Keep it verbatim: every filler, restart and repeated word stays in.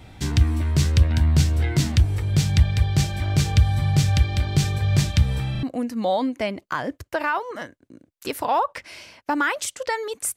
Und morgen dann Albtraum. Die Frage, was meinst du denn mit